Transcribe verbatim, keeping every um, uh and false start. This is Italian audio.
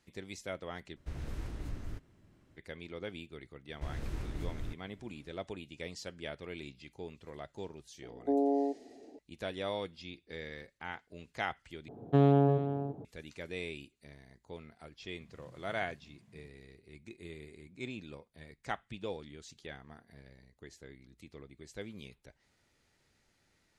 Intervistato anche Camillo Davigo, ricordiamo anche gli uomini di Mani Pulite, la politica ha insabbiato le leggi contro la corruzione. Italia Oggi eh, ha un cappio di, di Cadei eh, con al centro la Raggi eh, e, e, e Grillo, eh, Cappidoglio si chiama, eh, questo è il titolo di questa vignetta.